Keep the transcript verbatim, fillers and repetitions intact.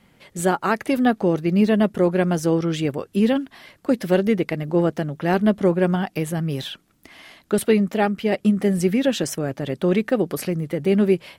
за активна координирана програма за оружје во Иран, кој тврди дека неговата нуклеарна програма е за мир. Господин Трамп ја интензивираше својата реторика во последните денови